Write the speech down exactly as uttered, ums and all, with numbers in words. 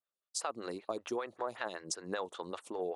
Suddenly, I joined my hands and knelt on the floor.